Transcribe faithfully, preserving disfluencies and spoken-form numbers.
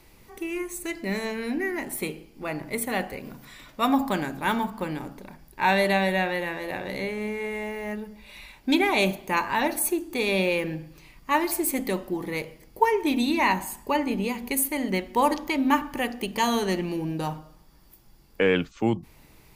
Sí, bueno, esa la tengo. Vamos con otra, vamos con otra. A ver, a ver, a ver, a ver, a ver. Mira esta, a ver si te, a ver si se te ocurre. ¿Cuál dirías, cuál dirías que es el deporte más practicado del mundo? El fútbol.